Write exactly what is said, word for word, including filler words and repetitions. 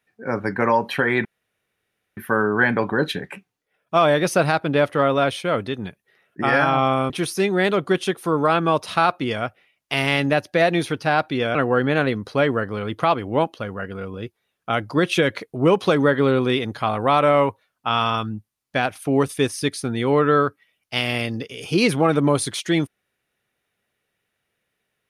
uh, the good old trade for Randal Grichuk. Oh, I guess that happened after our last show, didn't it? Yeah. Uh, interesting. Randal Grichuk for Raimel Tapia, and that's bad news for Tapia, where he may not even play regularly. He probably won't play regularly. Uh, Grichuk will play regularly in Colorado, um, bat fourth, fifth, sixth in the order, and he is one of the most extreme